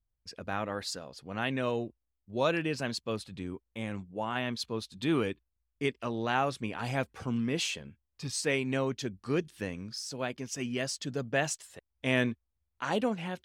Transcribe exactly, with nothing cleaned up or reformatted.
about ourselves, when I know what it is I'm supposed to do and why I'm supposed to do it, it allows me, I have permission to say no to good things so I can say yes to the best thing. And I don't have to